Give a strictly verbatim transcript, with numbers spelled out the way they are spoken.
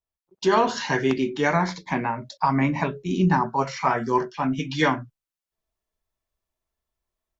Diolch hefyd i Gerallt Pennant am ein helpu i nabod rhai o'r planhigion.